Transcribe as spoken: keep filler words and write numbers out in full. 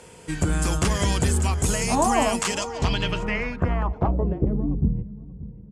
The world is my playground. Get up, I'ma never stay down. I'm from the era of